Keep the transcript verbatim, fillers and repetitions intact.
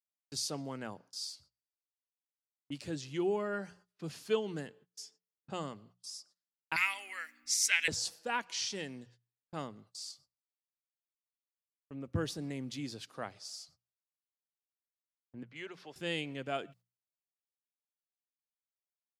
to someone else. Because your fulfillment comes. Our satisfaction comes from the person named Jesus Christ. And the beautiful thing about